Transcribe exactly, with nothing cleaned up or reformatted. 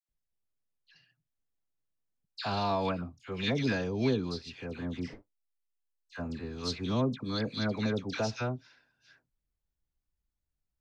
Ah, bueno, pero mirá que la devuelvo si llega a tener picantes, o si no, me voy me voy a comer a tu casa